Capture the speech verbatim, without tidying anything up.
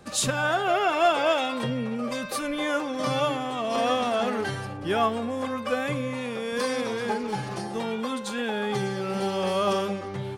Çen bütün yıllar yağmur değil dolu ceyran.